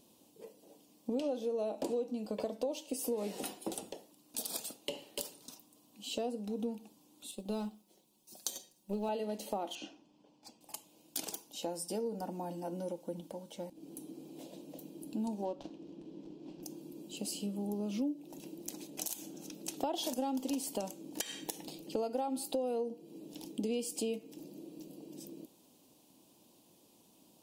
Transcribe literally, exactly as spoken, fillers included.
Выложила плотненько картошки слой. Сейчас буду сюда вываливать фарш. Сейчас сделаю нормально, одной рукой не получается. Ну вот. Сейчас я его уложу. Фарша грамм триста. Килограмм стоил двести.